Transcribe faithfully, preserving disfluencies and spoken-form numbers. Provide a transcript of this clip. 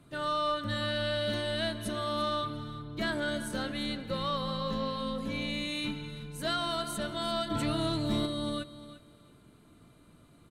جان تو گه زمین گاهی ز آسمان جوی